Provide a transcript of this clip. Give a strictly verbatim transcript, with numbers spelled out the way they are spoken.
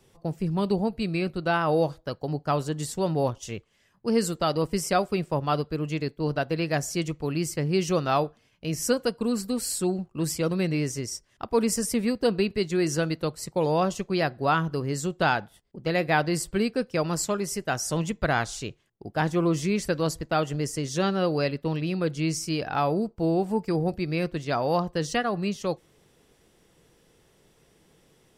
confirmando o rompimento da aorta como causa de sua morte. O resultado oficial foi informado pelo diretor da Delegacia de Polícia Regional em Santa Cruz do Sul, Luciano Menezes. A Polícia Civil também pediu o exame toxicológico e aguarda o resultado. O delegado explica que é uma solicitação de praxe. O cardiologista do Hospital de Messejana, Wellington Lima, disse ao Povo que o rompimento de aorta geralmente ocorre